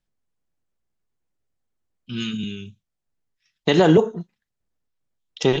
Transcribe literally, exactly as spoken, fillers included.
Ừm. thế là lúc thế